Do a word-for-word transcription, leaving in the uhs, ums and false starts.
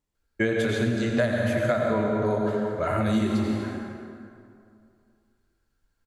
约直升机带你去看多伦多晚上的夜景。